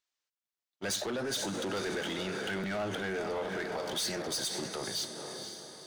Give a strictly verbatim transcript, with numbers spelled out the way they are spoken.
La Escuela de Escultura de Berlín reunió alrededor de cuatrocientos escultores.